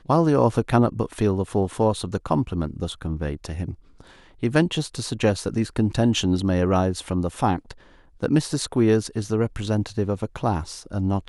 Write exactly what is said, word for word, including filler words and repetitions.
While the author cannot but feel the full force of the compliment thus conveyed to him, he ventures to suggest that these contentions may arise from the fact that Mister Squeers is the representative of a class and not